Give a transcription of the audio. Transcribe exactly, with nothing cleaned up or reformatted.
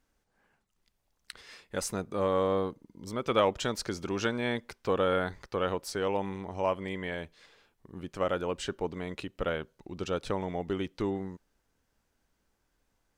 Jasné. Uh, sme teda občianske združenie, ktoré, ktorého cieľom hlavným je vytvárať lepšie podmienky pre udržateľnú mobilitu.